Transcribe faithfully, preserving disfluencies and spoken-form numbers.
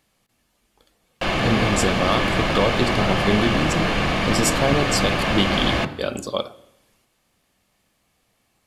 Im Inserat wird deutlich darauf hingewiesen, dass es keine Zweck-W G werden soll.